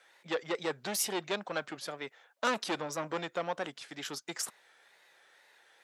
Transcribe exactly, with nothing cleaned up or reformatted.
Il y a il y a il y a deux Cyril Gann qu'on a pu observer. Un qui est dans un bon état mental et qui fait des choses extra